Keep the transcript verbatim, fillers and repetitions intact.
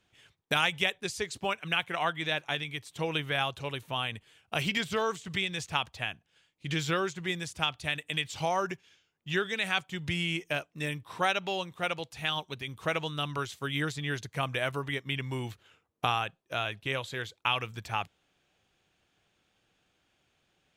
Now, I get the six point. I'm not going to argue that. I think it's totally valid, totally fine. Uh, he deserves to be in this top ten. He deserves to be in this top ten, and it's hard. You're going to have to be uh, an incredible, incredible talent with incredible numbers for years and years to come to ever get me to move uh, uh, Gale Sayers out of the top